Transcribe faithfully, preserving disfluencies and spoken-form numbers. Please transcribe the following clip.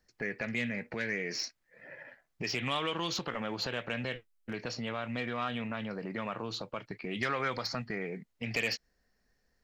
Te, también eh, puedes decir, no hablo ruso, pero me gustaría aprender. Lo te hacen llevar medio año, un año del idioma ruso, aparte que yo lo veo bastante interesante.